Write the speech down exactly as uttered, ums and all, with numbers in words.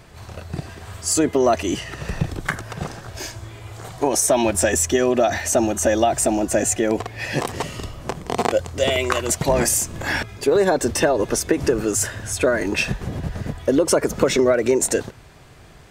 Super lucky. Or some would say skilled, some would say luck, some would say skill. But dang, that is close. It's really hard to tell, the perspective is strange. It looks like it's pushing right against it.